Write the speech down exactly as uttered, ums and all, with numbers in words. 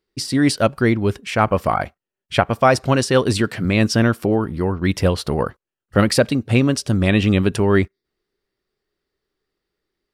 serious upgrade with Shopify. Shopify's point of sale is your command center for your retail store. From accepting payments to managing inventory,